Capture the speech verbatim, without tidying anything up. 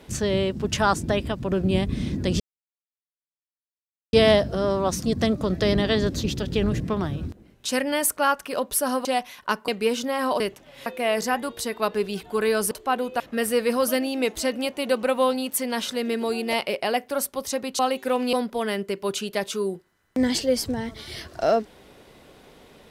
po částech a podobně, takže je vlastně ten kontejner ze tří čtvrtin už plný. Černé skládky obsahovače a běžného odpadu, také řadu překvapivých kuriozit odpadu. Mezi vyhozenými předměty dobrovolníci našli mimo jiné i elektrospotřebiče, kromě komponenty počítačů. Našli jsme uh,